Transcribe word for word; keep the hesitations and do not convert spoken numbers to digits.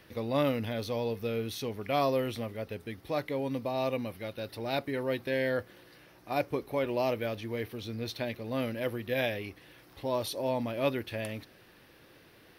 alone has all of those silver dollars, and I've got that big pleco on the bottom. I've got that tilapia right there. I put quite a lot of algae wafers in this tank alone every day, plus all my other tanks.